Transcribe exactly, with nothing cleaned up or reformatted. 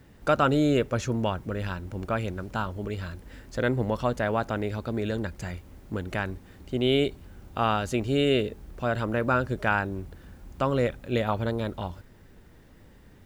ก็ตอนที่ประชุมบอร์ดบริหารผมก็เห็นน้ำตาของผู้บริหารฉะนั้นผมก็เข้าใจว่าตอนนี้เขาก็มีเรื่องหนักใจเหมือนกันทีนี้สิ่งที่พอจะทำได้บ้างคือการต้องเลย์เอาพนักงานออก